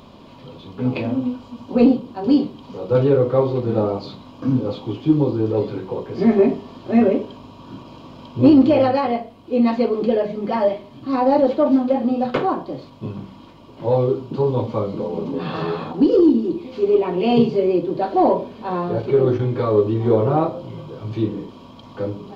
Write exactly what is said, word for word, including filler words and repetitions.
Okay. Oui, ah oui. Davvero a causa della, della costume dell'altre cocche. Uh-huh. Oui, oui. Mm. In che era dare, in una seconda la giungale, ah, dare tornano a verni le porte. Mm. Oh, tornano a fare un po'. Ah, oui, e dell'inglese e tutto a po'. Ah, perché lo giungale di Viona, infine,